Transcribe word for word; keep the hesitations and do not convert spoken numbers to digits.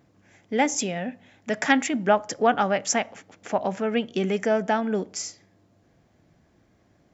last year the country blocked one of website for offering illegal downloads